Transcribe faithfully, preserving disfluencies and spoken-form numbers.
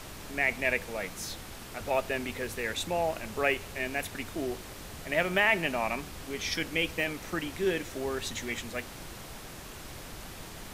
magnetic lights. I bought them because they are small and bright, and that's pretty cool. And they have a magnet on them, which should make them pretty good for situations like